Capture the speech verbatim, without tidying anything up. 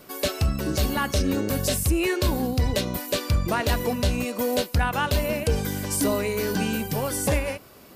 De ladinho que eu te ensino, baila comigo pra valer. Sou eu e você.